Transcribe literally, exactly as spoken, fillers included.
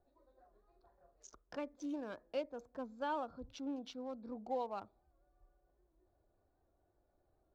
Скотина, это сказала, хочу ничего другого.